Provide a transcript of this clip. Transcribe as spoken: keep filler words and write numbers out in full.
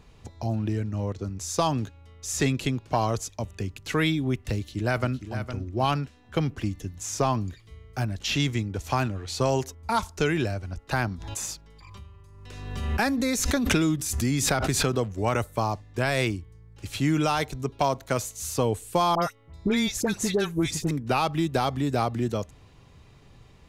Only a Northern Song, syncing parts of Take three with Take eleven onto one completed song, and achieving the final result after eleven attempts. And this concludes this episode of What a Fab Day. If you liked the podcast so far, please consider visiting w w w dot